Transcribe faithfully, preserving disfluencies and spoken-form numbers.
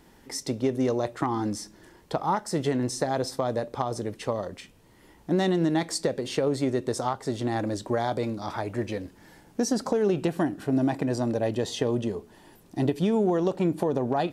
to give the electrons to oxygen and satisfy that positive charge. And then in the next step, it shows you that this oxygen atom is grabbing a hydrogen. This is clearly different from the mechanism that I just showed you. And if you were looking for the right